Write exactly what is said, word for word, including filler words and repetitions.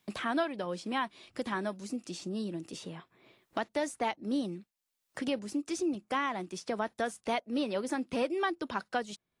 단어를 넣으시면 그 단어 무슨 뜻이니? 이런 뜻이에요. What does that mean? 그게 무슨 뜻입니까? 라는 뜻이죠. What does that mean? 여기선 that만 또 바꿔주시